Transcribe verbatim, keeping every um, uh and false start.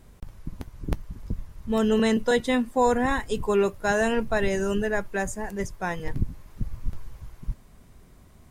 Monumento hecho en forja y colocado en el paredón de la Plaza de España.